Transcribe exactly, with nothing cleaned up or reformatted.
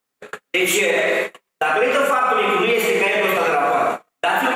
Deci, datorită faptului că nu este caietul ăsta de rapoarte, dați-l